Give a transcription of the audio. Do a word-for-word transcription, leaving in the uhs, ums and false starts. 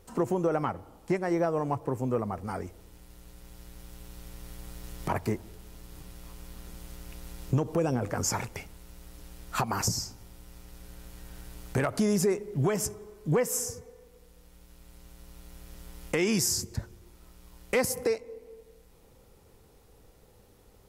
profundo de la mar. ¿Quién ha llegado a lo más profundo de la mar? Nadie. Para que no puedan alcanzarte. Jamás. Pero aquí dice west, west e east. Este